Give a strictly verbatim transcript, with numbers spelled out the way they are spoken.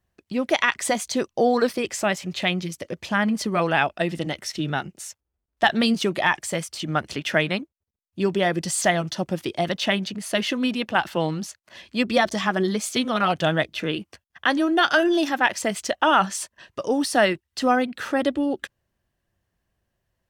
you'll get access to all of the exciting changes that we're planning to roll out over the next few months. That means you'll get access to monthly training. You'll be able to stay on top of the ever-changing social media platforms. You'll be able to have a listing on our directory. And you'll not only have access to us, but also to our incredible